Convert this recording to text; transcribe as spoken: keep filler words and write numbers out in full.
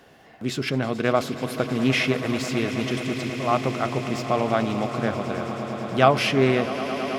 vysušeného dreva sú podstatne nižšie emisie znečisťujúcich látok ako pri spaľovaní mokrého dreva. Ďalšie je